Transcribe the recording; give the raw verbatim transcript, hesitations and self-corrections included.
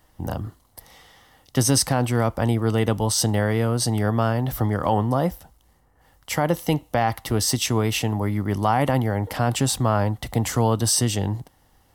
them. Does this conjure up any relatable scenarios in your mind from your own life? Try to think back to a situation where you relied on your unconscious mind to control a decision